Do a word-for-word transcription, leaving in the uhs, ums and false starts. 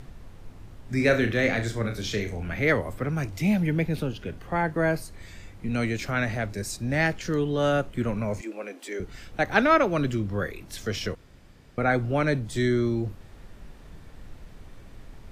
the other day, I just wanted to shave all my hair off. But I'm like, damn, you're making such good progress. You know, you're trying to have this natural look. You don't know if you want to do... Like, I know I don't want to do braids, for sure. But I want to do...